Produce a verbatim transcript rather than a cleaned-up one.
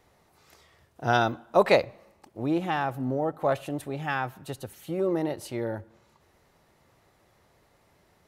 Um, okay, we have more questions. We have just a few minutes here.